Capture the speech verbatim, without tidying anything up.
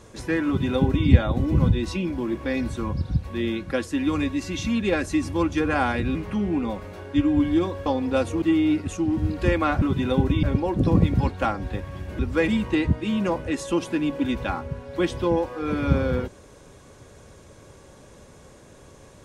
Castello di Lauria, uno dei simboli, penso, di Castiglione di Sicilia, si svolgerà il ventuno di luglio onda su, di, su un tema di Lauria molto importante: vite, vino e sostenibilità. Questo eh,